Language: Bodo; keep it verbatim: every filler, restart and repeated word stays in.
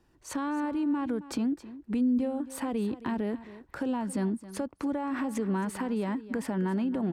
साहारिमारुथिं विन्ध्य सारि आरो खोलाजों सतपुड़ा हाजोमा सारिया गोसारनानै दङ।